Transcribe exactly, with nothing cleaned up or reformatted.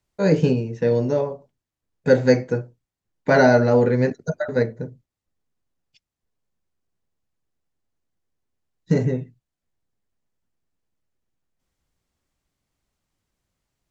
Y segundo, perfecto. Para el aburrimiento está perfecto.